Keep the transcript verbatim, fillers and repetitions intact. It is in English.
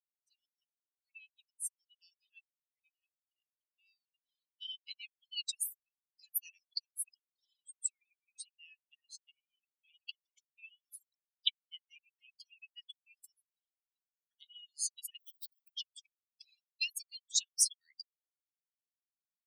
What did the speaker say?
So really, you can split it up however you're going to have a wonderful mood. Um, and it really just cuts that appetite cycle off. So you're using that as a way to get the joy off. And then maybe maintaining that joy off is, is actually a jump start. That's a good jump start.